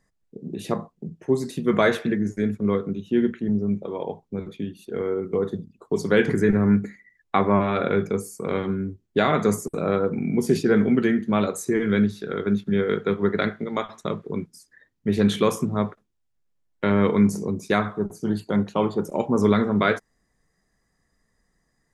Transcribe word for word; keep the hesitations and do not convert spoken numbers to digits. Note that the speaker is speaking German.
Ich habe positive Beispiele gesehen von Leuten, die hier geblieben sind, aber auch natürlich äh, Leute, die die große Welt gesehen haben. Aber äh, das, ähm, ja, das äh, muss ich dir dann unbedingt mal erzählen, wenn ich, äh, wenn ich mir darüber Gedanken gemacht habe und mich entschlossen habe. Äh, und, und ja, jetzt will ich dann, glaube ich, jetzt auch mal so langsam weiter.